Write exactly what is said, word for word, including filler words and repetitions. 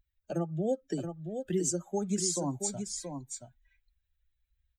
работы, работы при заходе, при солнца. заходе солнца.